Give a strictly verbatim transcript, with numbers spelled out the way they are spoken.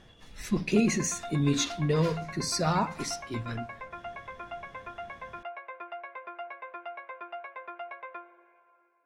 For cases in which no quasar is given.